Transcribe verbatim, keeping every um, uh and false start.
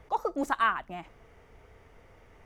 ก็คือกูสะอาดไง